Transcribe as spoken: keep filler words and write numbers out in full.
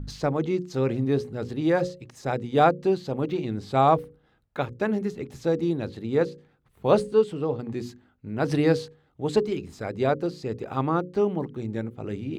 سمٲجی ژٲر ہٕنٛدِس نظریس، اقتصادِیات تہٕ سمٲجی اِنصاف، قحطن ہٕنٛدِس اقتصٲدی نظریس، فٲصلہٕ سوزو ہٕنٛدِس نظریس، وسعتی اقتصادِیات، صحت عامہ تہٕ مُلکہٕ ہٕنٛدٮ۪ن فلٲحی